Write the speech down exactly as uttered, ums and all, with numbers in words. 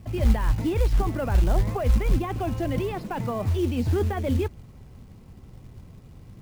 Tienda. ¿Quieres comprobarlo? Pues ven ya a Colchonerías Paco y disfruta del diez